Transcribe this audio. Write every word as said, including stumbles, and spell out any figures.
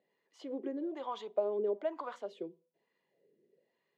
S'il vous plaît, ne nous dérangez pas, on est en pleine conversation.